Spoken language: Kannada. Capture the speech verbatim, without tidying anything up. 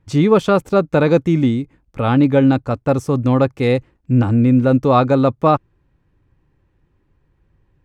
ಜೀವಶಾಸ್ತ್ರದ್ ತರಗತಿಲಿ ಪ್ರಾಣಿಗಳ್ನ ಕತ್ತರ್ಸೋದ್ ನೋಡಕ್ಕೆ ನನ್ನಿಂದ್ಲಂತೂ ಆಗಲ್ಲಪ್ಪ.